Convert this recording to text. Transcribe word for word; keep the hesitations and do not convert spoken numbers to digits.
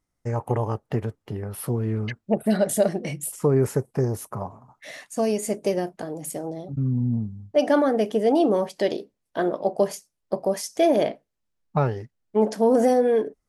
が転がってるっていう、そういう、そうそうです。そういう設定ですか？そういう設定だったんですよね。うん。で、我慢できずにもう一人、あの、起こし、起こして、はい。当然、